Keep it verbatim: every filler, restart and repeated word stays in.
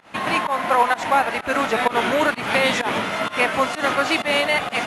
contro una squadra di Perugia con un muro difesa che funziona così bene, e